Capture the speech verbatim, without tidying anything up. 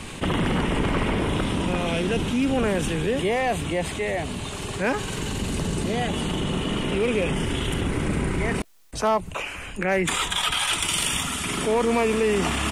এইবিলাক কি বনাই আছে বে? গ্যাস গ্যাস কেন হ্যাঁ গ্যাস ইউর গ্যাস গ্যাস সব গাইস কোর ঘুমাই দিলি